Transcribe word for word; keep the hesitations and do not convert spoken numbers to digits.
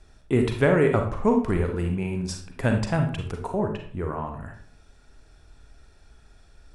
It very appropriately means contempt of the court, Your Honor.